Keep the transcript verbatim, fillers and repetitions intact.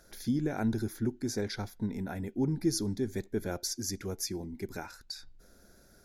viele andere Fluggesellschaften in eine ungesunde Wettbewerbssituation gebracht.